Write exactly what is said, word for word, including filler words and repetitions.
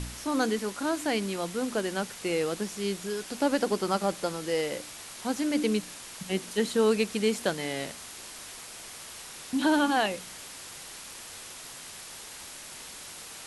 そうなんですよ。関西には文化でなくて、私ずっと食べたことなかったので、初めて見、めっちゃ衝撃でしたね。はい。